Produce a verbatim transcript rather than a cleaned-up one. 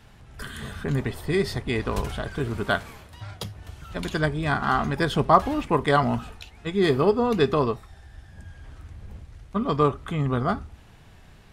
N P Cs aquí de todo, o sea, esto es brutal. Voy a meterle aquí a, a meter sopapos porque vamos, aquí de todo, de todo. Son los dos kings, ¿verdad?